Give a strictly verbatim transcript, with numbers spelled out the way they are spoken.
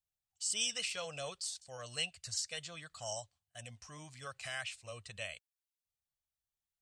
See the show notes for a link to schedule your call and improve your cash flow today.